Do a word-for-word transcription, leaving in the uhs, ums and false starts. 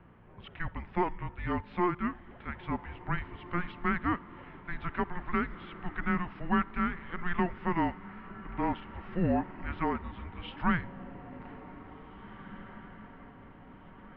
As Cuban Thunder, the outsider, takes up his bravest pacemaker, leads a couple of legs, Bucanero Fuerte, Henry Longfellow, and last of the four is Idols in the Stream.